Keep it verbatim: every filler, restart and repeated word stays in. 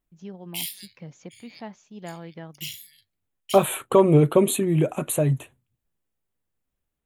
Dit romantique, c'est plus facile à regarder. Ah, comme, comme celui, le Upside.